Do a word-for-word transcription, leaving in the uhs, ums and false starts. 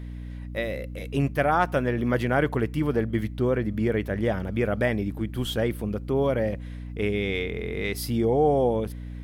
è, è entrata nell'immaginario collettivo del bevitore di birra italiana, Birra Beni, di cui tu sei fondatore e C E O.